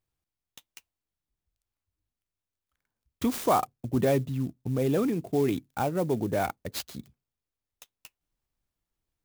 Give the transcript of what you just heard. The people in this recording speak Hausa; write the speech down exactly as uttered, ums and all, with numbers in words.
Tuffa guda biyu mai launin kore an raba guda a ciki.